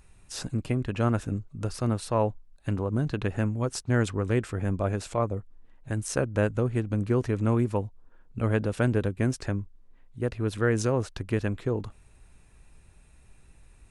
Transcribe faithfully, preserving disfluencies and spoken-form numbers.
and came to Jonathan, the son of Saul, and lamented to him what snares were laid for him by his father, and said that though he had been guilty of no evil, nor had offended against him, yet he was very zealous to get him killed.